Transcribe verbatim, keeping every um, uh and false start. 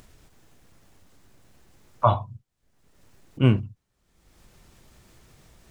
啊，嗯